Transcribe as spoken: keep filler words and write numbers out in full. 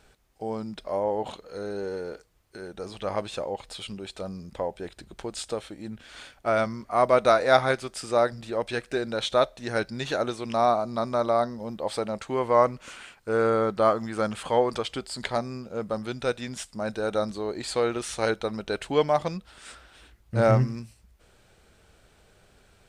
Und auch, äh, äh, also da habe ich ja auch zwischendurch dann ein paar Objekte geputzt da für ihn. Ähm, aber da er halt sozusagen die Objekte in der Stadt, die halt nicht alle so nah aneinander lagen und auf seiner Tour waren, äh, da irgendwie seine Frau unterstützen kann äh, beim Winterdienst, meinte er dann so, ich soll das halt dann mit der Tour machen. Mhm. Ähm,